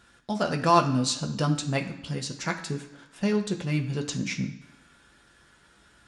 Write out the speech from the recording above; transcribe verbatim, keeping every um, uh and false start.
All that the gardeners had done to make the place attractive failed to claim his attention.